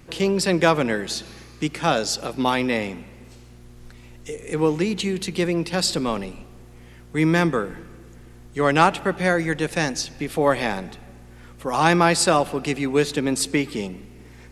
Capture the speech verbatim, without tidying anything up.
kings and governors because of my name. It will lead you to giving testimony. Remember, you are not to prepare your defense beforehand, for I myself will give you wisdom in speaking.